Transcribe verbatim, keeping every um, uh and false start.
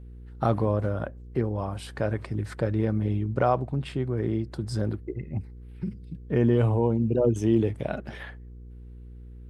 Agora, eu acho, cara, que ele ficaria meio brabo contigo aí, tu dizendo que ele errou em Brasília, cara.